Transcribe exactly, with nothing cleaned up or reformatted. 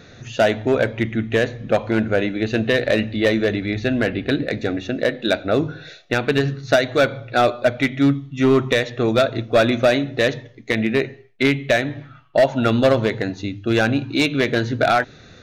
Psycho aptitude test, document verification test, LTI verification, medical examination eight Lucknow. यहाँ पे जैसे psycho aptitude जो test होगा, qualifying test, candidate at time of number of vacancy, तो यानी एक वैकेंसी पे आठ